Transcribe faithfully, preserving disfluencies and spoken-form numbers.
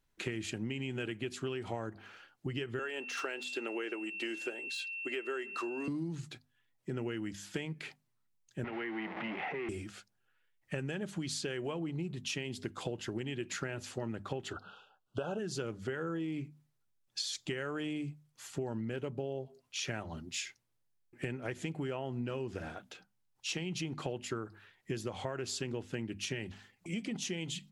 meaning that it gets really hard. We get very entrenched in the way that we do things. We get very grooved in the way we think and the way we behave. And then if we say, well, we need to change the culture, we need to transform the culture, that is a very scary, formidable challenge. And I think we all know that. Changing culture is the hardest single thing to change. You can change